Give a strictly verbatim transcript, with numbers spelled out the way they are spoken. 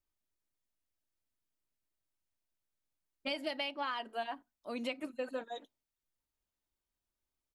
Bez bebek vardı. Oyuncak kız bez bebek.